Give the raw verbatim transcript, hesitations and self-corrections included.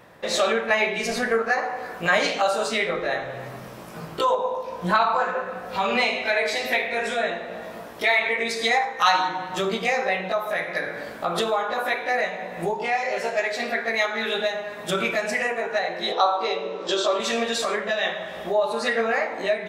Solute ना ही dissociate होता है ना ही एसोसिएट होता है। तो यहाँ पर हमने करेक्शन फैक्टर जो है क्या इंट्रोड्यूस किया है, आई, जो कि क्या है वेन टॉप फैक्टर। अब जो वेन टॉप फैक्टर है वो क्या है, ऐसा करेक्शन फैक्टर यहाँ पे यूज होता है जो कि कंसीडर करता है कि आपके जो सॉल्यूशन में जो सॉलिड डला है वो एसोसिएट हो रहा है या